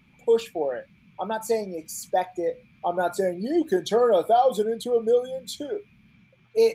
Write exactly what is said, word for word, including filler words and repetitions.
push for it. I'm not saying expect it. I'm not saying you can turn a thousand into a million too. It